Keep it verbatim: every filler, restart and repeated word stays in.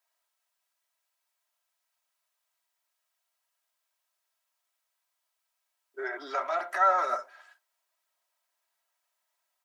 Eh, la marca